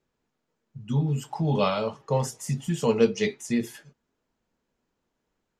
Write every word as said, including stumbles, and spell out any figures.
Douze coureurs constituent son objectif.